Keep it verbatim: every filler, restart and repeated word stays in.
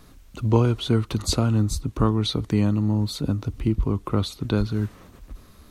The boy observed in silence the progress of the animals and the people across the desert.